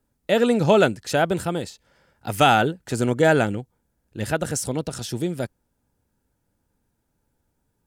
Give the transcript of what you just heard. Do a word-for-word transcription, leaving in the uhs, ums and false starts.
ארלינג הולנד, כשהיה בן חמש. אבל, כשזה נוגע לנו, לאחד החסכונות החשובים וה...